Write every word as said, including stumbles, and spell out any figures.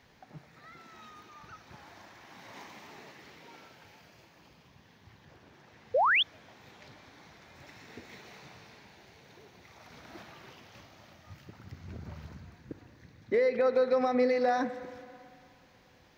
Yay, go, go, go, Mami Lila.